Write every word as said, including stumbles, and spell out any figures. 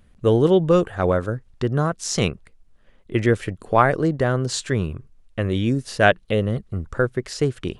The little boat, however, did not sink. It drifted quietly down the stream, and the youth sat in it in perfect safety.